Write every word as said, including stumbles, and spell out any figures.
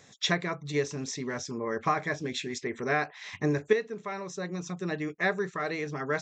check out the G S M C Wrestling Warrior podcast. Make sure you stay for that. And the fifth and final segment, something I do every Friday, is my wrestling